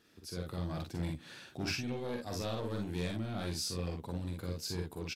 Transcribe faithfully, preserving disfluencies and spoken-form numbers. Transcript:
Martiny Kušnírovej a zároveň vieme aj z komunikácie Koč